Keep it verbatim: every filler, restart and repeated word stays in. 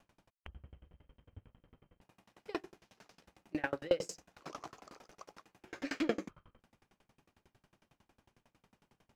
Now this.